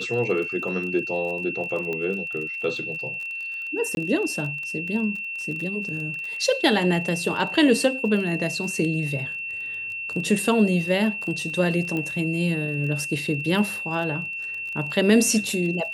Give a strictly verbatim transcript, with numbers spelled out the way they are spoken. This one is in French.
j'avais fait quand même des temps, des temps pas mauvais, donc euh, j'étais assez content. Ouais, c'est bien ça, c'est bien, c'est bien de... J'aime bien la natation. Après, le seul problème de la natation, c'est l'hiver. Quand tu le fais en hiver, quand tu dois aller t'entraîner euh, lorsqu'il fait bien froid, là. Après, même si tu n'as